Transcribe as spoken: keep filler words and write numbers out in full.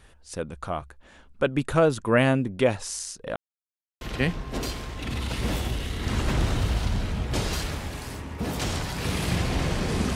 said the cock, but because grand guests... Okay.